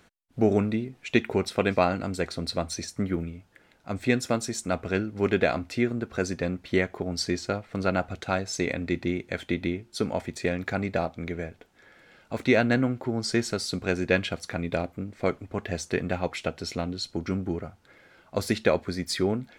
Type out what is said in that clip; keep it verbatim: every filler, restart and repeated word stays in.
Burundi steht kurz vor den Wahlen am sechsundzwanzigsten Juni. Am vierundzwanzigsten April wurde der amtierende Präsident Pierre Nkurunziza von seiner Partei C N D D F D D zum offiziellen Kandidaten gewählt. Auf die Ernennung Nkurunzizas zum Präsidentschaftskandidaten folgten Proteste in der Hauptstadt des Landes, Bujumbura. Aus Sicht der Opposition